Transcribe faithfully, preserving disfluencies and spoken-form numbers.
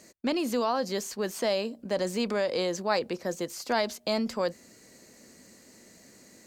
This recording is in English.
Many zoologists would say that a zebra is white because its stripes end toward